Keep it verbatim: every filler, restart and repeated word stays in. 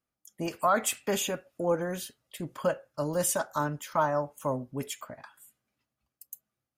The Archbishop orders to put Alyssa on trial for witchcraft.